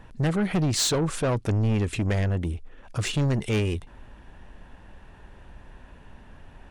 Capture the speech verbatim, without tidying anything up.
Never had he so felt the need of humanity, of human aid.